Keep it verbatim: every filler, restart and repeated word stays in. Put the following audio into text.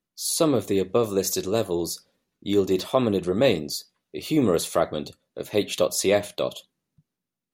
Some of the above-listed levels yielded hominid remains, a humorous fragment of H C F.